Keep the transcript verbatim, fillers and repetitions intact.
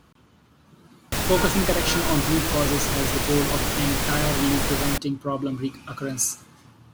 Focusing correction on root causes has the goal of entirely preventing problem reoccurrence.